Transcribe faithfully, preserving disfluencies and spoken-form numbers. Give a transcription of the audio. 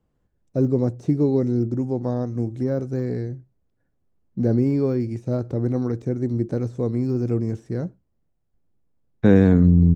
algo más chico con el grupo más nuclear de, de amigos y quizás también aprovechar de invitar a sus amigos de la universidad. Em,